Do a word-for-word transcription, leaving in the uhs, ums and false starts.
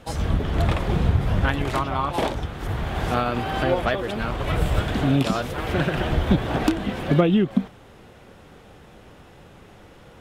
nine was on and off. Um, playing with Vipers now. Nice. God. What about you?